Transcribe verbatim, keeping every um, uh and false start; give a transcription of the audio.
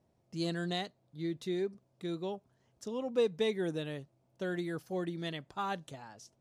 the internet, YouTube, Google. It's a little bit bigger than a thirty or forty minute podcast.